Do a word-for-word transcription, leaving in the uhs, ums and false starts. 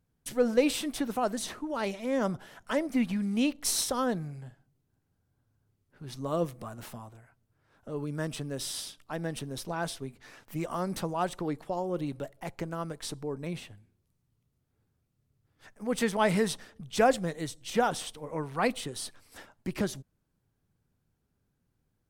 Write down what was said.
relation to the Father. This is who I am. I'm the unique Son who's loved by the Father. Oh, we mentioned this, I mentioned this last week, the ontological equality but economic subordination. Which is why his judgment is just or, or righteous, because